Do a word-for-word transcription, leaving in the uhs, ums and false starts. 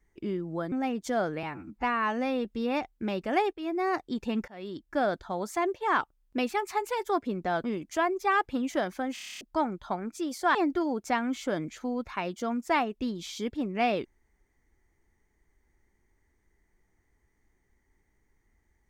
语文类这两大类别，每个类别呢，一天可以各投三票。每项参赛作品的与专家评选分数共同计算，年度将选出台中在地食品类